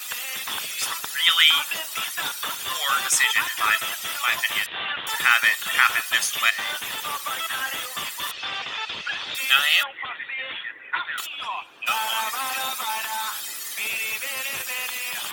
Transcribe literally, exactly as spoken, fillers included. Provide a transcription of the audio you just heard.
It's a really poor decision, in my, in my opinion, to have it happen this way. Nine.